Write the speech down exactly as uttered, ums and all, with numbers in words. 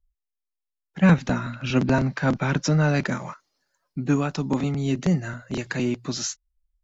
"Prawda, że Blanka bardzo nalegała, była to bowiem jedyna, jaka jej pozostała."